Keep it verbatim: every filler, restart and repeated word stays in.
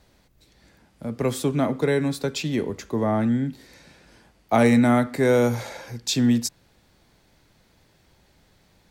Pro vstup na Ukrajinu stačí očkování a jinak čím víc